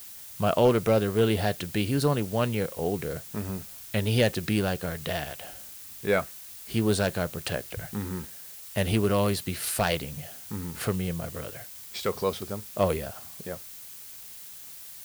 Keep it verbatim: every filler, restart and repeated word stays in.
my older brother really had to be, he was only one year older, mm-hmm. and he had to be like our dad. Yeah. He was like our protector. Mm-hmm. And he would always be fighting mm-hmm. for me and my brother. Still close with him? Oh, yeah. Yeah.